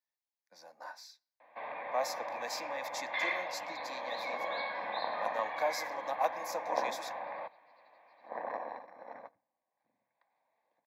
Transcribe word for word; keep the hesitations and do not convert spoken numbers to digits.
за нас. Пасха, приносимая в четырнадцатый день Авива, она указывала на Агнца Божия Иисуса.